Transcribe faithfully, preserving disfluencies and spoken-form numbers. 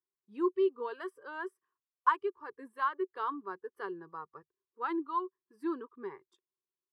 U P گولس ٲس اکہ کھۄتہٕ زیادٕ کم وتہٕ ژلنہٕ باپتھ، وۄنۍ گوٚو زیوٗنُکھ میچ۔